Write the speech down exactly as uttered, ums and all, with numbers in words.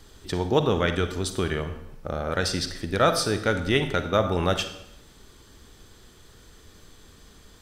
Этого года войдет в историю Российской Федерации как день, когда был начат